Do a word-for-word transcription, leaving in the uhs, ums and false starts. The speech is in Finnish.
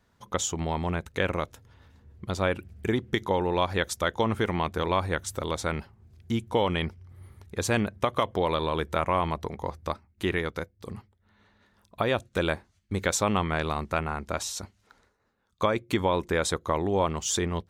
rohkaissut mua monet kerrat. Mä sain rippikoululahjaksi tai konfirmaation lahjaksi tällaisen ikonin ja sen takapuolella oli tämä Raamatun kohta kirjoitettuna. Ajattele, mikä sana meillä on tänään tässä. Kaikki valtias, joka on luonut sinut